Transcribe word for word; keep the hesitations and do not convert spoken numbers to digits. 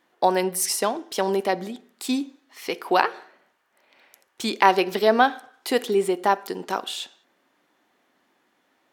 on a une discussion, puis on établit qui fait quoi, puis avec vraiment toutes les étapes d'une tâche.